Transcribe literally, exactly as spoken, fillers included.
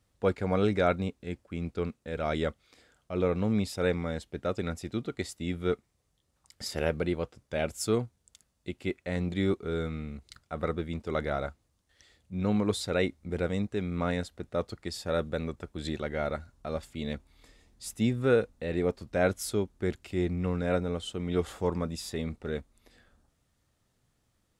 poi Kamal Garni e Quinton e Raya. Allora, non mi sarei mai aspettato innanzitutto che Steve sarebbe arrivato terzo e che Andrew ehm, avrebbe vinto la gara. Non me lo sarei veramente mai aspettato che sarebbe andata così la gara alla fine. Steve è arrivato terzo perché non era nella sua miglior forma di sempre.